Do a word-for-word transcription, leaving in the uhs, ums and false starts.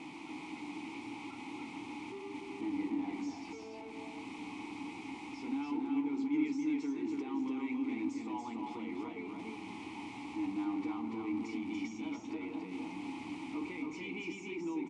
and hit next. So now Windows Media Center is downloading and installing Playwright. And now downloading T V setup data. Okay, T V signal